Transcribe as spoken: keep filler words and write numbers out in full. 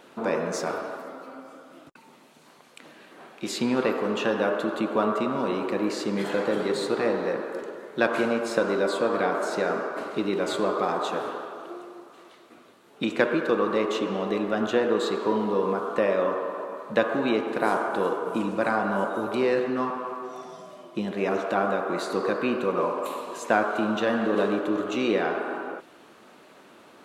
pensa. Il Signore conceda a tutti quanti noi, carissimi fratelli e sorelle, la pienezza della sua grazia e della sua pace. Il capitolo decimo del Vangelo secondo Matteo, da cui è tratto il brano odierno, in realtà da questo capitolo sta attingendo la liturgia